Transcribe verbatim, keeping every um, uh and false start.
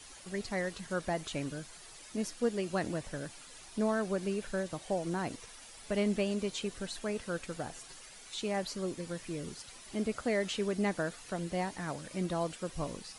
retired to her bedchamber. Miss Woodley went with her. Nora would leave her the whole night, but in vain did she persuade her to rest. She absolutely refused, and declared she would never from that hour indulge repose.